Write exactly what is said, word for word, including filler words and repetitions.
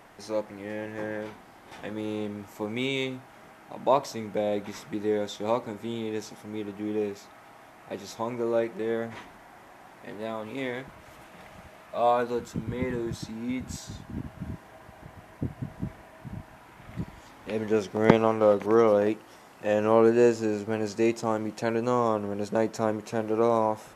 up in your hand. I mean, for me, a boxing bag used to be there, so how convenient is it for me to do this? I just hung the light there, and down here are the tomato seeds. They've been just growing on the grill light, and all it is is when it's daytime you turn it on, when it's nighttime you turn it off.